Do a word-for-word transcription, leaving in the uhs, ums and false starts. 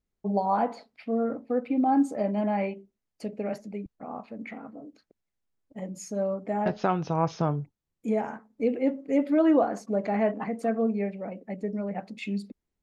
a lot for, for a few months, and then I took the rest of the year off and traveled. And so that, that sounds awesome. Yeah, it, it, it really was. Like I had, I had several years where I, I didn't really have to choose